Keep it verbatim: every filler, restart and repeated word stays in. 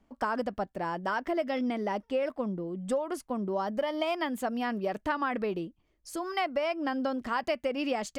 ಕಾಗದ ಪತ್ರ, ದಾಖಲೆಗಳ್ನೆಲ್ಲ ಕೇಳ್ಕೊಂಡು, ಜೋಡುಸ್ಕೊಂಡು ಅದ್ರಲ್ಲೇ ನನ್ ಸಮಯನ್ ವ್ಯರ್ಥ ಮಾಡ್ಬೇಡಿ. ಸುಮ್ನೆ ಬೇಗ್ ನಂದೊಂದ್ ಖಾತೆ ತೆರೀರಿ ಅಷ್ಟೇ.